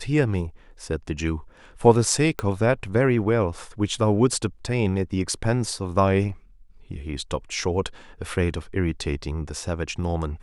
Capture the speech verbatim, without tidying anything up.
"Hear me," said the Jew, "for the sake of that very wealth which thou wouldst obtain at the expense of thy—" Here he stopped short, afraid of irritating the savage Norman,